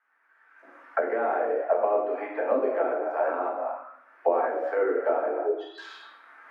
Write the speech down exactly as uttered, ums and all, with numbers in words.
A guy about to hit another guy with a hammer, while a third guy watches.